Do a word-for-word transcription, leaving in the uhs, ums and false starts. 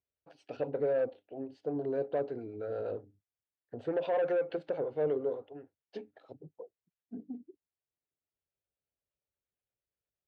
تستخبى كده، تقوم تستنى اللي هي بتاعت ال... كان في محارة كده بتفتح يبقى فيها لؤلؤة، تقوم تك خبطها.